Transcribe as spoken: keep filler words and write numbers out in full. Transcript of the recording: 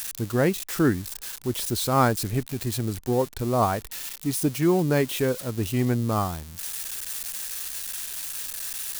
The great truth which the science of hypnotism has brought to light is the dual nature of the human mind.